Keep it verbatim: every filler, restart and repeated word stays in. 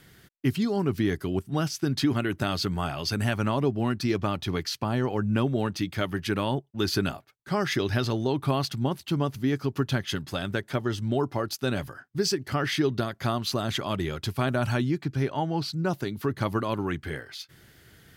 If you own a vehicle with less than two hundred thousand miles and have an auto warranty about to expire or no warranty coverage at all, listen up. CarShield has a low-cost month-to-month vehicle protection plan that covers more parts than ever. Visit carshield.com slash audio to find out how you could pay almost nothing for covered auto repairs.